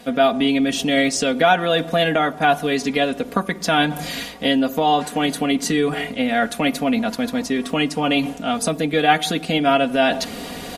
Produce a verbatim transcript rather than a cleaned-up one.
about being a missionary. So God really planted our pathways together at the perfect time in the fall of twenty twenty-two, or twenty twenty, not twenty twenty-two, twenty twenty. Um, something good actually came out of that.